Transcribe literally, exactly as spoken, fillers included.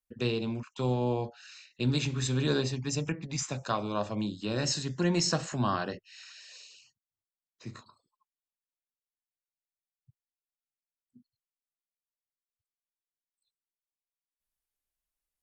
bene, molto... E invece in questo periodo è sempre, sempre più distaccato dalla famiglia. Adesso si è pure messo a fumare. Ecco.